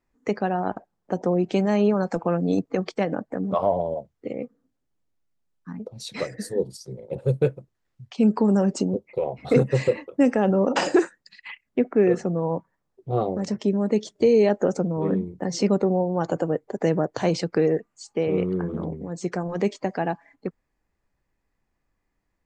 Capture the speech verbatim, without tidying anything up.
ってからだといけないようなところに行っておきたいなって思っあて、はい。あ、確かにそうですね。健康なうちに。そっか。なんかあの、よくその、まあ、は貯金もできて、あとはそい。うの、ん。あ仕事も、まあ、例えば、例えば退職しうて、あの、まん。あ、時間もできたから、旅